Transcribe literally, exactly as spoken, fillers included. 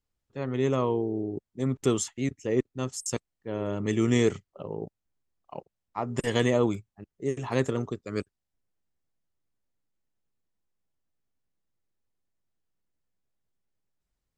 تعمل ايه لو نمت وصحيت لقيت نفسك آه، مليونير او او حد غني قوي؟ يعني ايه الحاجات اللي ممكن تعملها؟